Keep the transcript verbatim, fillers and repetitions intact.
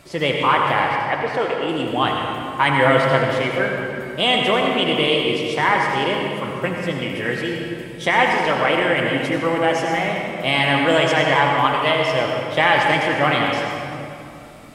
Today Podcast, episode eighty-one. I'm your host, Kevin Schaefer, and joining me today is Chaz Hayden from Princeton, New Jersey. Chaz is a writer and YouTuber with S M A, and I'm really excited to have him on today. So, Chaz, thanks for joining us.